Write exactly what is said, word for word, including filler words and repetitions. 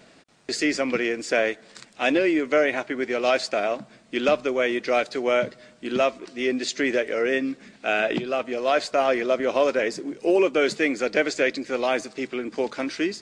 To see somebody and say, I know you're very happy with your lifestyle, you love the way you drive to work, you love the industry that you're in, uh, you love your lifestyle, you love your holidays. All of those things are devastating to the lives of people in poor countries.